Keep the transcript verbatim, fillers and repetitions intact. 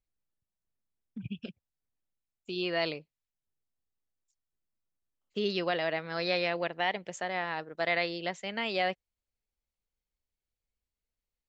Sí, dale. Sí, yo igual ahora me voy a ir a guardar, empezar a preparar ahí la cena y ya